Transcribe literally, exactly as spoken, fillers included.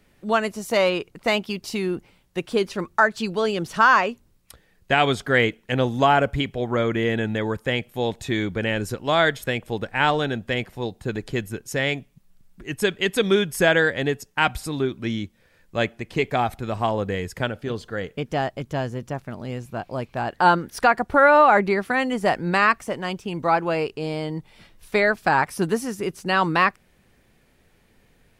Wanted to say thank you to the kids from Archie Williams High. That was great. And a lot of people wrote in, and they were thankful to Bananas at Large, thankful to Alan, and thankful to the kids that sang. It's a it's a mood setter, and it's absolutely like the kickoff to the holidays. Kind of feels great. It does. It does. It definitely is that like that. Um, Scott Capurro, our dear friend, is at Max at nineteen Broadway in Fairfax. So this is it's now Mac.